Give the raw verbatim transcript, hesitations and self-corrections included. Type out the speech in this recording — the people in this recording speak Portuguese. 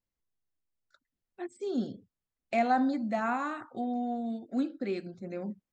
Assim, ela me dá o, o emprego, entendeu?